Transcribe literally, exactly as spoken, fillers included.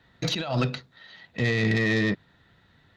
kiralık, e,